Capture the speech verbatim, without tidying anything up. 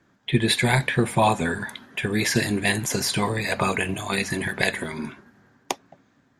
To distract her father, Teresa invents a story about a noise in her bedroom.